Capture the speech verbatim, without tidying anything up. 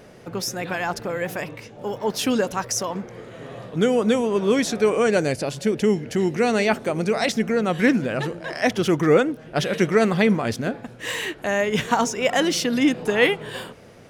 Augusten är kvar att kvar fick och otroligt tacksam. Nu nu Louise du ölanäs alltså två två två gröna jacka men du har inte gröna briller alltså är du så grön alltså är du grön hemma isne? Eh ja alltså är älskar lite